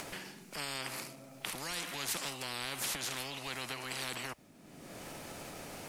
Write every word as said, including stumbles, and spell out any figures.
uh, Wright was alive. She was an old widow that we had here.